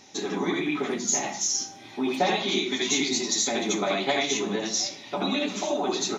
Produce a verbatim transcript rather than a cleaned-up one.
To the Ruby Princess, we thank you for choosing to spend your vacation with us, and we look forward to